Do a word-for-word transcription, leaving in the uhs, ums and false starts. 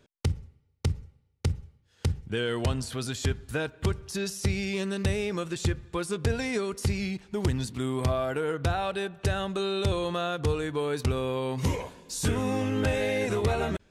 There once was a ship that put to sea, and the name of the ship was the Billy O T. The winds blew harder, bowed it down below, my bully boys blow. Soon may the Wellerman